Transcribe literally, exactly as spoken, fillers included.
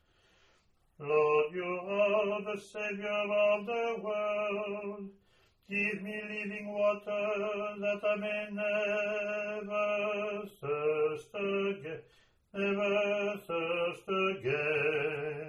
Lord, you are the Savior of the world. Give me living water, that I may never thirst again, never thirst again.